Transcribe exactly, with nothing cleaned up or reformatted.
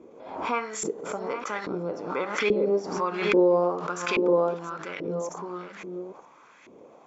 Hence, from that time onwards, we were playing volleyball, basketball, and all that in school.